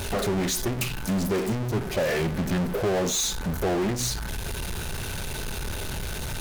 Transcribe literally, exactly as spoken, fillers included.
characteristic is the interplay between coarse voice